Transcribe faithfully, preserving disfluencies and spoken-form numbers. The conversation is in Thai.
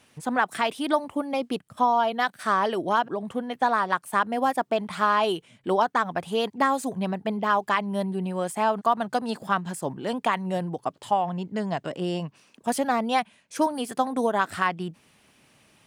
สำหรับใครที่ลงทุนใน Bitcoin นะคะหรือว่าลงทุนในตลาดหลักทรัพย์ไม่ว่าจะเป็นไทยหรือว่าต่างประเทศดาวศุกร์เนี่ยมันเป็นดาวการเงิน Universal ก็มันก็มีความผสมเรื่องการเงินบวกกับทองนิดนึงอ่ะตัวเองเพราะฉะนั้นเนี่ยช่วงนี้จะต้องดูราคาดี